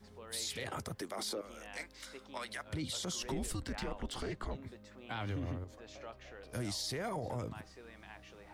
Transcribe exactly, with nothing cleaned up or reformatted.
svært og det var så... Ikke? Og jeg blev så skuffet, da Diablo tre kom. Ja, det var... Og især over...